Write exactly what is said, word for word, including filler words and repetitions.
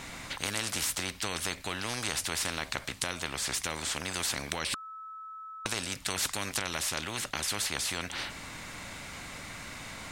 en el Distrito de Columbia, esto es en la capital de los Estados Unidos, en Washington. Delitos contra la salud, asociación